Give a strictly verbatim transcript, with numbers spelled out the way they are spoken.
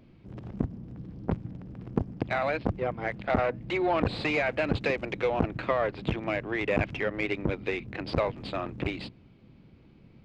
Alice? Yeah, Mac. Uh, do you want to see, I've done a statement to go on cards that you might read after your meeting with the consultants on peace.